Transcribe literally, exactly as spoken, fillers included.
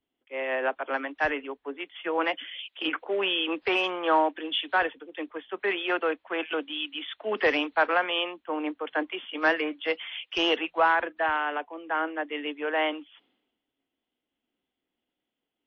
che è la parlamentare di opposizione, che il cui impegno principale, soprattutto in questo periodo, è quello di discutere in Parlamento un'importantissima legge che riguarda la condanna delle violenze